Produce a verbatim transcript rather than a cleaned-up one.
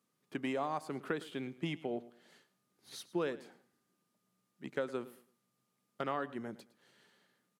to be awesome Christian people split because of an argument.